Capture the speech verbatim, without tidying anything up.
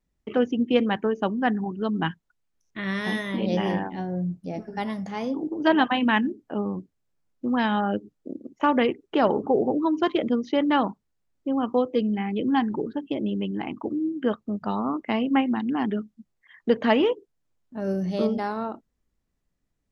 Tôi sinh viên mà tôi sống gần Hồ Gươm mà. Đấy, À nên vậy thì là ừ, dạ ừ, có khả năng thấy. cũng, cũng rất là may mắn. Ừ. Nhưng mà sau đấy kiểu cụ cũng không xuất hiện thường xuyên đâu, nhưng mà vô tình là những lần cụ xuất hiện thì mình lại cũng được có cái may mắn là được được thấy ấy. Ừ hên Ừ. đó.